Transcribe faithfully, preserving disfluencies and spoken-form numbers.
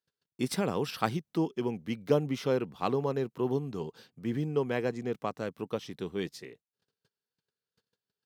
এছাড়াও সাহিত্য এবং বিজ্ঞান বিষয়ের ভালো মানের প্রবন্ধ বিভিন্ন ম্যাগাজিনের পাতায় প্রকাশিত হয়েছে।